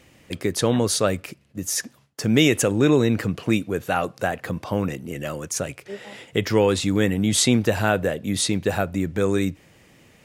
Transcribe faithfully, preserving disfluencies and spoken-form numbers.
Like it's almost like it's, to me, it's a little incomplete without that component, you know, it's like yeah. it draws you in, and you seem to have that. You seem to have the ability